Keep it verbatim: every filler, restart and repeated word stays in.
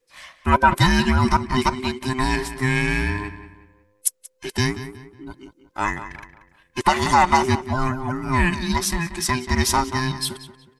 ¿Por qué yo también tiene este? Este. Ay. Está rara de por. Y ya sé que sea interesante.